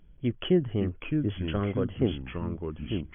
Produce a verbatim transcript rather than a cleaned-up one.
You killed him, you, killed you strangled him, him. You strangled him.